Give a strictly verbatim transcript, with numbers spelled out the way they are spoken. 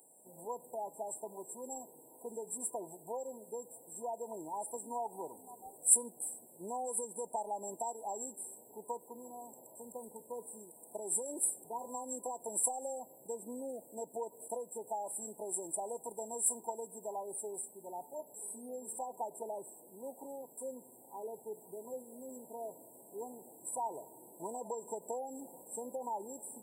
vot pe această moțiune când există vorum, deci ziua de mâine. Astăzi nu au vorum. Sunt nouăzeci de parlamentari aici, cu tot cu mine, suntem cu toții prezenți, dar n-am intrat în sală, deci nu ne pot trece ca fiind prezenți. Alături de noi sunt colegii de la S S și de la P O P și ei fac același lucru, sunt alături de noi, nu intră în sală. Nu ne boicotăm, suntem aici.